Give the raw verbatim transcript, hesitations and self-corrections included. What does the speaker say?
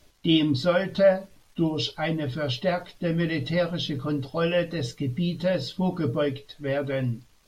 Dem sollte durch eine verstärkte militärische Kontrolle des Gebietes vorgebeugt werden.